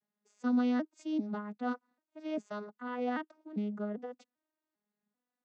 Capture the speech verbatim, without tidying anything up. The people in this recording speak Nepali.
समय चीनबाट रेशम आयात हुने गर्दछ।